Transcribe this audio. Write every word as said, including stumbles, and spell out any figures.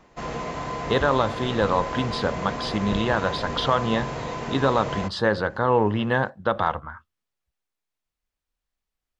Era la filla del príncep Maximilià de Saxònia i de la princesa Carolina de Parma.